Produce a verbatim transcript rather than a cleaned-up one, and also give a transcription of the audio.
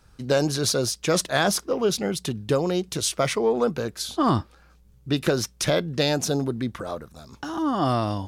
Then it says, just ask the listeners to donate to Special Olympics huh. because Ted Danson would be proud of them. Oh.